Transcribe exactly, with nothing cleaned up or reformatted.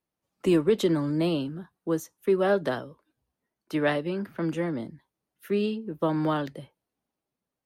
The original name was Freewaldau, deriving from German "Free vom Walde".